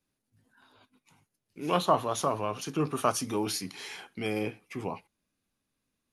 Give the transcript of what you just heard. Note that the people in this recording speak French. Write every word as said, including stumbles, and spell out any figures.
Moi, ça va, ça va. C'est un peu fatigué aussi. Mais tu vois.